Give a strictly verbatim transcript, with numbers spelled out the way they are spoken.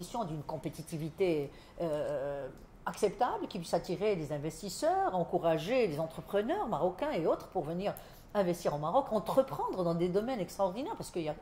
d'une compétitivité euh, acceptable qui puisse attirer des investisseurs, encourager les entrepreneurs marocains et autres pour venir investir au Maroc, entreprendre dans des domaines extraordinaires, parce qu'il y a